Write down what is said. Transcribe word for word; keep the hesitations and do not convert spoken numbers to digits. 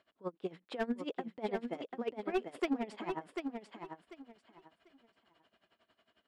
will give Jonesy a benefit like great singers have. Singers have. Singers have.